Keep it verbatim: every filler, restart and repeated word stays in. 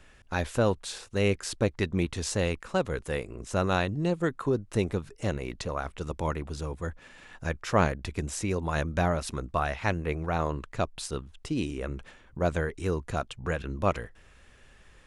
I felt they expected me to say clever things, and I never could think of any till after the party was over. I tried to conceal my embarrassment by handing round cups of tea and rather ill-cut bread and butter.